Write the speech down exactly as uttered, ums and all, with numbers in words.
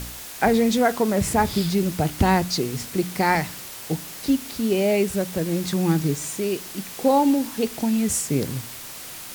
A gente vai começar pedindo para a Tati explicar o que, que é exatamente um A V C e como reconhecê-lo.